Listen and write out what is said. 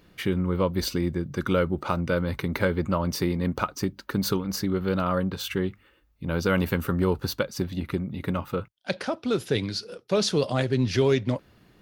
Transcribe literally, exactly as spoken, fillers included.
with obviously the, the global pandemic and COVID nineteen impacted consultancy within our industry? You know, is there anything from your perspective you can you can offer? A couple of things. First of all, I've enjoyed not